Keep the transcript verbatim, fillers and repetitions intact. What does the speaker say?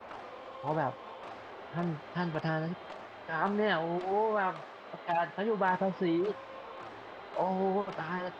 เพราะแบบท่านท่านประธานทรัมป์เนี่ยโอ้โหแบบประกาศนโยบายภาษีโอ้โหตายแล้ว